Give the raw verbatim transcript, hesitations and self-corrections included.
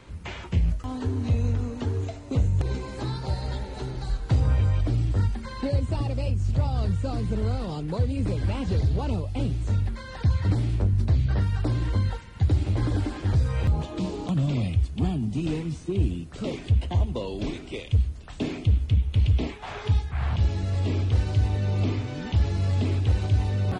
You're inside of eight strong songs in a row on More Music Magic one oh eight. one oh eight, Run D M C, Coke Combo Wicked.